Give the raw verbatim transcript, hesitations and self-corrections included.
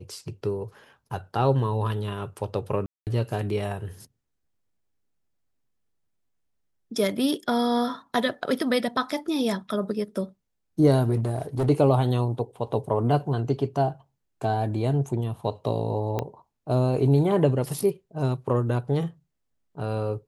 gitu, atau mau hanya foto produk aja Kak Dian? Jadi eh ada itu beda paketnya ya kalau begitu. Iya beda. Jadi kalau hanya untuk foto produk nanti kita Kak Dian punya foto, eh, ininya ada berapa sih, eh, produknya? Eh,